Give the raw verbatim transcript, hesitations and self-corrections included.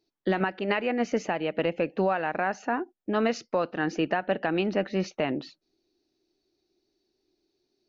La maquinària necessària per efectuar la rasa només pot transitar per camins existents.